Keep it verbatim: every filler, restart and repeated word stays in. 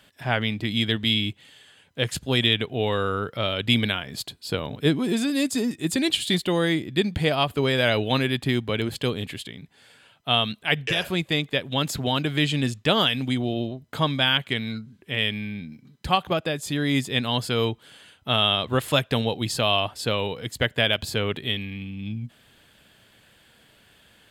having to either be exploited or uh, demonized. So it was it's it's an interesting story. It didn't pay off the way that I wanted it to, but it was still interesting. Um, I yeah. definitely think that once WandaVision is done, we will come back and and talk about that series and also uh, reflect on what we saw. So expect that episode in